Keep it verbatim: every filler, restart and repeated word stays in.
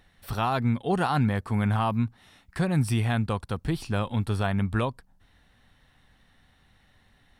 Fragen oder Anmerkungen haben, können Sie Herrn Doktor Pichler unter seinem Blog